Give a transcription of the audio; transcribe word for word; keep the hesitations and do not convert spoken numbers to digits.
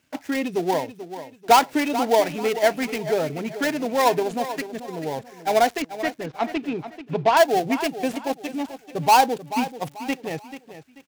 God created the world. God created the world, and he made everything good. When he created the world, there was no sickness in the world. And when I say sickness, I'm thinking the Bible. We think physical sickness. The Bible speaks of sickness